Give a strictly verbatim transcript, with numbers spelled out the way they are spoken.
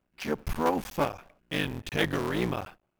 Kiprofa in Tegarima.